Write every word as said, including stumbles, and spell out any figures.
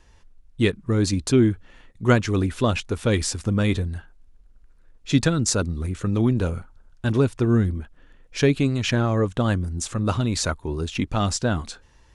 Yet Rosie, too, gradually flushed the face of the maiden. She turned suddenly from the window and left the room, shaking a shower of diamonds from the honeysuckle as she passed out.